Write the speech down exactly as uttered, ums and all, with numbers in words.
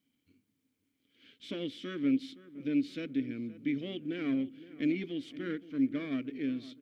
Saul's servants then said to him, "Behold, now an evil spirit from God is